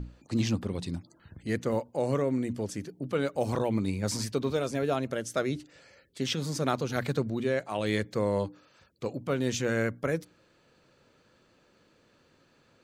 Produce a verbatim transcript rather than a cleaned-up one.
knižnú prvotinu? Je to ohromný pocit, úplne ohromný. Ja som si to doteraz nevedel ani predstaviť. Tešil som sa na to, že aké to bude, ale je to, to úplne, že pred